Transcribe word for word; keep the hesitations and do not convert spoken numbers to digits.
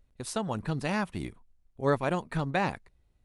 if someone comes after you, or if I don't come back.